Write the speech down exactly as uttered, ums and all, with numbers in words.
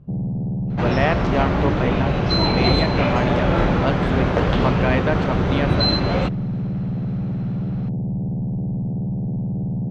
ਵਲੈਤ ਜਾਣ ਤੋਂ ਪਹਿਲਾਂ ਮੇਰੀਆਂ ਕਹਾਣੀਆਂ ਅੰਸ਼ ਵਿੱਚ ਬਾਕਾਇਦਾ ਛਪਦੀਆਂ ਸਨ।